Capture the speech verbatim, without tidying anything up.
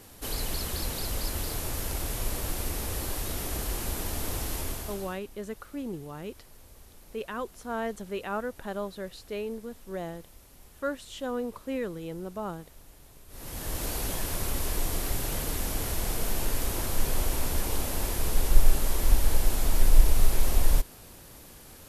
A white is a creamy white. The outsides of the outer petals are stained with red, first showing clearly in the bud.